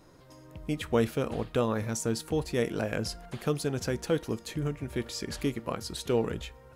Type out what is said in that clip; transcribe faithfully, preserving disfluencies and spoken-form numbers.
Each wafer or die has those forty-eight layers and comes in at a total of two hundred fifty-six gigabytes of storage.